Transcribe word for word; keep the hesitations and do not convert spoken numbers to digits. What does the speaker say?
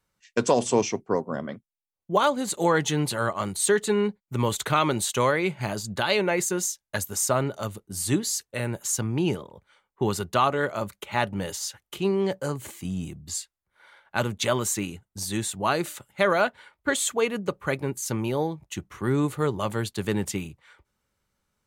It's all social programming. While his origins are uncertain, the most common story has Dionysus as the son of Zeus and Semele, who was a daughter of Cadmus, king of Thebes. Out of jealousy, Zeus' wife, Hera, persuaded the pregnant Semele to prove her lover's divinity.